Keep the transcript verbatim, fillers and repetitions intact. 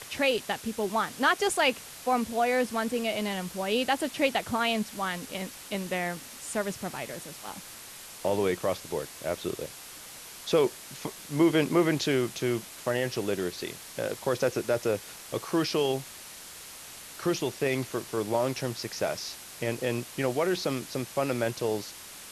trait that people want. Not just like for employers wanting it in an employee. That's a trait that clients want in, in their service providers as well. All the way across the board, absolutely. So f moving moving to to financial literacy. Uh, of course, that's a that's a, a crucial crucial thing for for long-term success. And and you know, what are some some fundamentals